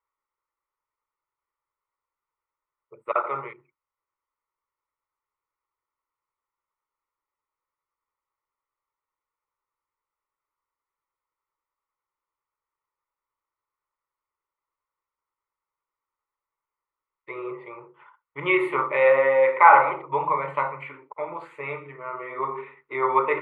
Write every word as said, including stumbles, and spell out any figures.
Exatamente. Sim, sim. Vinícius, é, cara, muito bom conversar contigo, como sempre, meu amigo. Eu vou ter